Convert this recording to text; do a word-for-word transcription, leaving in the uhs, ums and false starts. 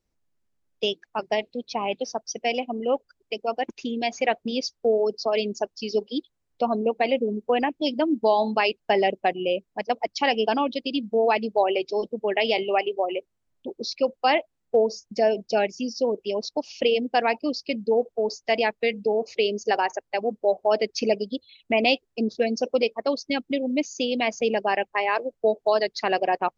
देख, अगर तू चाहे तो सबसे पहले हम लोग, देखो अगर थीम ऐसे रखनी है स्पोर्ट्स और इन सब चीजों की, तो हम लोग पहले रूम को है ना तो एकदम वार्म वाइट कलर कर ले, मतलब अच्छा लगेगा ना। और जो तेरी वो वाली वॉल है, जो तू बोल रहा है येलो वाली वॉल है, तो उसके ऊपर पोस्ट जर्सी जो होती है उसको फ्रेम करवा के उसके दो पोस्टर या फिर दो फ्रेम्स लगा सकता है, वो बहुत अच्छी लगेगी। मैंने एक इन्फ्लुएंसर को देखा था, उसने अपने रूम में सेम ऐसे ही लगा रखा है यार, वो बहुत अच्छा लग रहा था।